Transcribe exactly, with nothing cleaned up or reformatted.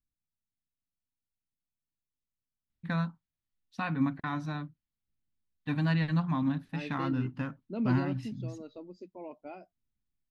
Aquela, sabe, uma casa de alvenaria normal, não é Ah, fechada, entendi. até Não, mas lá ela em cima, funciona, assim. é só você colocar.